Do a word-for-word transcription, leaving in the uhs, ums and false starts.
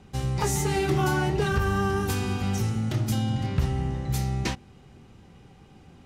I say why not?